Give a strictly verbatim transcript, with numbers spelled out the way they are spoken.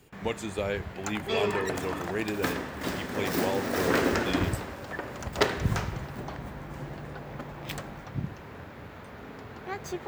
much as I believe Rondo is overrated, I think he played well for the Leeds. 야, 집에